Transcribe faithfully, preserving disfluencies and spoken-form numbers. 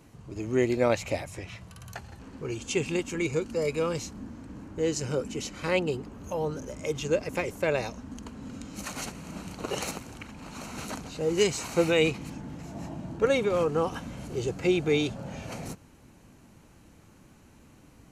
with a really nice catfish. Well, he's just literally hooked there, guys. There's the hook just hanging on the edge of the, in fact it fell out. So this for me, believe it or not, is a P B